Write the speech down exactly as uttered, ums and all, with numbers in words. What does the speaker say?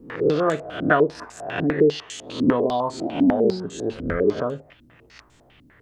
Those are like belts, snowballs, balls that just know each other.